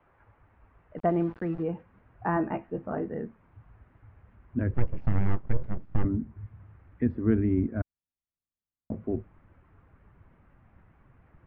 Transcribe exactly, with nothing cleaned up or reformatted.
than in previous um, exercises. No, thank you, Sarah. Um, it's really uh, helpful